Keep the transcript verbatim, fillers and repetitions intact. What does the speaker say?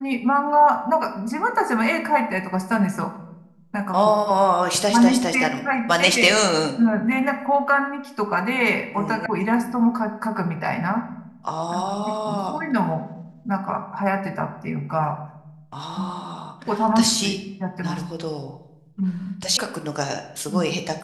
に漫画、なんか自分たちも絵描いたりとかしたんですよ。なんかこああ、したう、したしたした。真似して描い真似して、うて、んうん。うん、で、なんか交換日記とかでお互いうん。こうイラストも描描くみたいな、なんか結構そういうあのもなんか流行ってたっていうか、うん、あ、ああ。結構楽しくや私、ってました。なるほど。うん。私書くのがすごいうん。下手